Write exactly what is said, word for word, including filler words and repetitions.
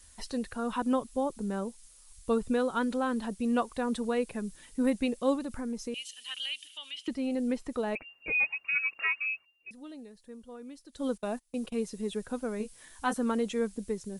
West and Co. had not bought the mill. Both mill and land had been knocked down to Wakeham, who had been over the premises and had laid before Mister Dean and Mister Glegg his willingness to employ Mister Tulliver, in case of his recovery, as a manager of the business.